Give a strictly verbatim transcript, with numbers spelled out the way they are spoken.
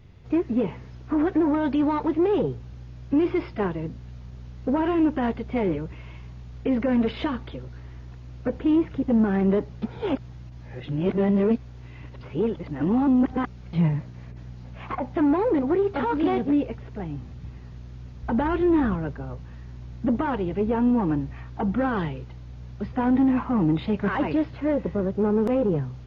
Yes. Well, what in the world do you want with me? Missus Stoddard, what I'm about to tell you is going to shock you. But please keep in mind that... At the moment, what are you talking about? Let me explain. About an hour ago, the body of a young woman, a bride, was found in her home in Shaker Heights. I just heard the bulletin on the radio.